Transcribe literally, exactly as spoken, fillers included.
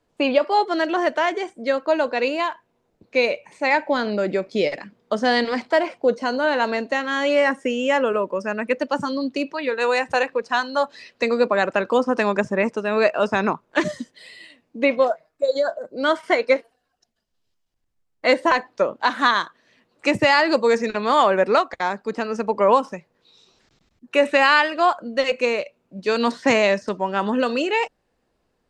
Si yo puedo poner los detalles, yo colocaría que sea cuando yo quiera. O sea, de no estar escuchando de la mente a nadie así a lo loco. O sea, no es que esté pasando un tipo, yo le voy a estar escuchando, tengo que pagar tal cosa, tengo que hacer esto, tengo que... O sea, no. Tipo, que yo, no sé, que... Exacto, ajá. Que sea algo, porque si no me voy a volver loca escuchando ese poco de voces. Que sea algo de que yo no sé, supongamos lo mire